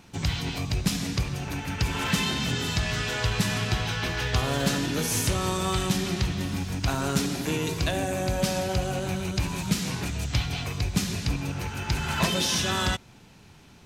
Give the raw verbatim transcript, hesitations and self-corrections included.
The sun and the air of a shine.